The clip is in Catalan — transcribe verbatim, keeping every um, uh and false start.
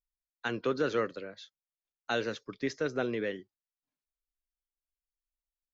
En tots els ordres, els esportistes d'alt nivell.